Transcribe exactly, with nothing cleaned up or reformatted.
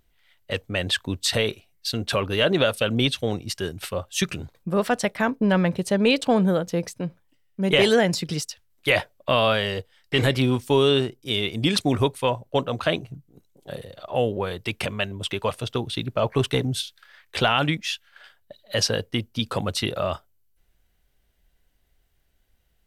at man skulle tage, sådan tolkede jeg den i hvert fald, metroen i stedet for cyklen. Hvorfor tage kampen, når man kan tage metroen, hedder teksten, med et ja. billede af en cyklist? Ja, og øh, den har de jo fået øh, en lille smule hug for rundt omkring, øh, og øh, det kan man måske godt forstå, set i bagklogskabens klare lys. Altså, det, de kommer til at